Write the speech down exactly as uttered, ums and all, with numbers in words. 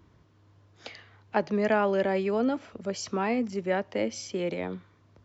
адмиралы районов восьмая девятая серия